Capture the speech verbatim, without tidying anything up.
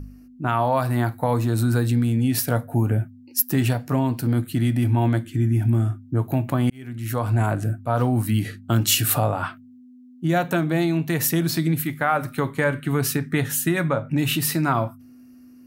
na ordem a qual Jesus administra a cura. Esteja pronto, meu querido irmão, minha querida irmã, meu companheiro de jornada, para ouvir antes de falar. E há também um terceiro significado que eu quero que você perceba neste sinal.